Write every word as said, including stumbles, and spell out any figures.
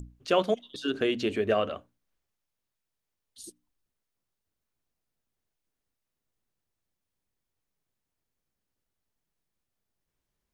交通也是可以解决掉的。